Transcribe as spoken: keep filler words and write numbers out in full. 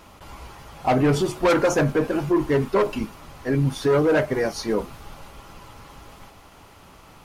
Abrió sus puertas en Petersburg, Kentucky, el Museo de la Creación.